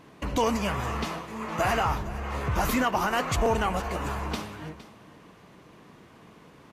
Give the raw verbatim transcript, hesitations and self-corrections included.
दो नियम है। पहला, हसीना बहाना छोड़ना मत करना।